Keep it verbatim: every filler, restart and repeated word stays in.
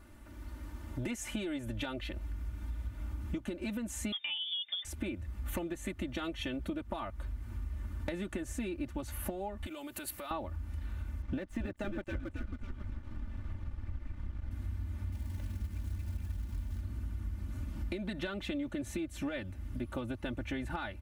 This here is the junction. You can even see speed from the city junction to the park. As you can see, it was four kilometers per hour. Let's see the temperature. In the junction you can see it's red because the temperature is high.